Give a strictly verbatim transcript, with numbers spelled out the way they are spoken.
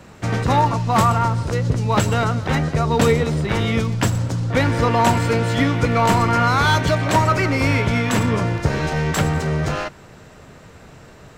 Torn apart, I sit and wonder and think of a way to see you. Been so long since you've been gone, and I just wanna be near you.